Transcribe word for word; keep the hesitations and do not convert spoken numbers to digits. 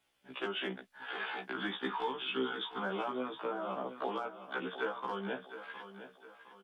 δικαιοσύνη. Δυστυχώς στην Ελλάδα στα πολλά τελευταία χρόνια